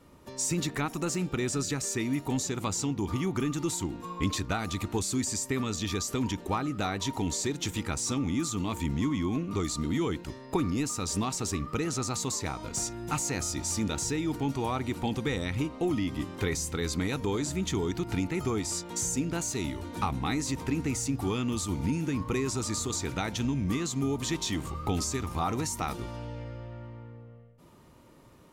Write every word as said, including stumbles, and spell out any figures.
Sindicato das Empresas de Asseio e Conservação do Rio Grande do Sul. Entidade que possui sistemas de gestão de qualidade com certificação I S O nove mil e um dois mil e oito. Conheça as nossas empresas associadas. Acesse sindaceio ponto org ponto br ou ligue três três seis dois, dois oito três dois. Sindaceio. Há mais de trinta e cinco anos unindo empresas e sociedade no mesmo objetivo: conservar o Estado.